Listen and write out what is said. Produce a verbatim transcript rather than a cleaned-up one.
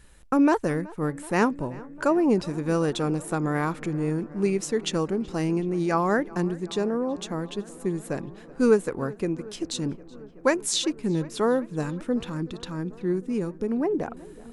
A mother, for example, going into the village on a summer afternoon, leaves her children playing in the yard under the general charge of Susan, who is at work in the kitchen, whence she can observe them from time to time through the open window.